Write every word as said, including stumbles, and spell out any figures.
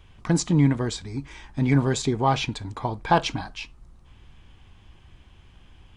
Princeton University and University of Washington, called Patch Match.